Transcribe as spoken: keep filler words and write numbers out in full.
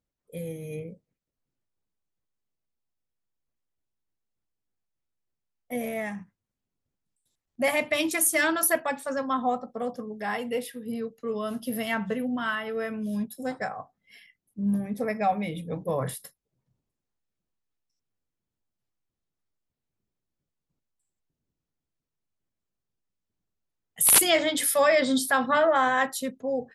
É, é, de repente, esse ano você pode fazer uma rota para outro lugar e deixa o Rio para o ano que vem, abril, maio, é muito legal. Muito legal mesmo, eu gosto. Sim, a gente foi, a gente estava lá, tipo.